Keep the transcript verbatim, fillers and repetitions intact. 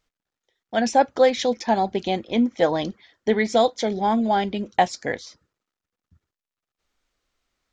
When a subglacial tunnel began infilling, the results are long winding eskers.